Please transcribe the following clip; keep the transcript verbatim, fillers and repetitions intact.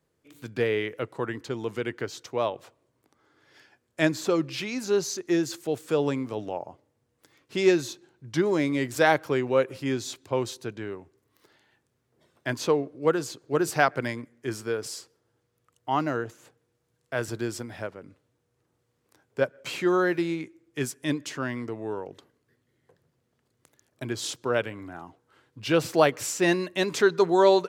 the day according to Leviticus twelve. And so Jesus is fulfilling the law. He is doing exactly what he is supposed to do. And so what is what is happening is this: on earth as it is in heaven, that purity is entering the world and is spreading now. Just like sin entered the world